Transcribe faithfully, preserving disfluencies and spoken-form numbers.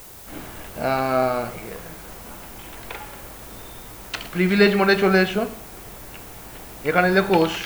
privilege মোডে চলে এসো, এখানে লেখো